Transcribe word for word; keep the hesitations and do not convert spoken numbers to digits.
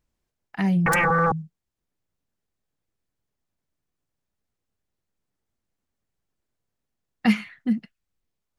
Ay, no.